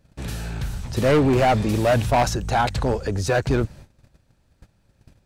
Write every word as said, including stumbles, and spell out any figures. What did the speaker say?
Today we have the Lead Faucet Tactical Executive